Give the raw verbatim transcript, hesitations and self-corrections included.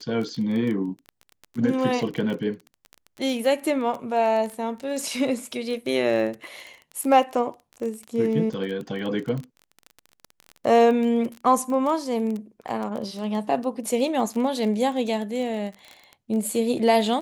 ça au ciné ou, ou Netflix Ouais, sur le canapé. exactement. Bah, c'est un peu ce que, ce que j'ai fait euh, ce matin. Parce Ok, que t'as rega- t'as regardé quoi? euh, en ce moment, j'aime. Alors, je regarde pas beaucoup de séries, mais en ce moment, j'aime bien regarder euh, une série, L'Agent.